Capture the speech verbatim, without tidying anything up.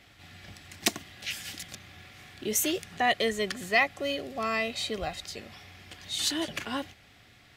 You see, that is exactly why she left you. Shut up.